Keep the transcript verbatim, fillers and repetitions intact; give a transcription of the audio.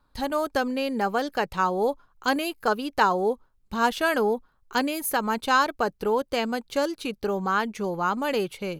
લેખનો તમને નવલકથાઓ અને કવિતાઓ, ભાષણો અને સમાચારપત્રો તેમજ ચલચિત્રોમાં જોવા મળે છે.